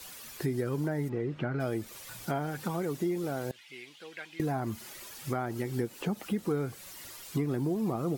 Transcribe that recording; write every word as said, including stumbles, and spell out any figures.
Thì giờ hôm nay để trả lời à, câu hỏi đầu tiên là hiện tôi đang đi làm và nhận được JobKeeper nhưng lại muốn mở một